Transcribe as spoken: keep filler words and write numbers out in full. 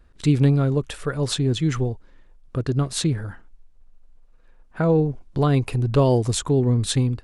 That evening I looked for Elsie as usual, but did not see her. How blank and dull the schoolroom seemed.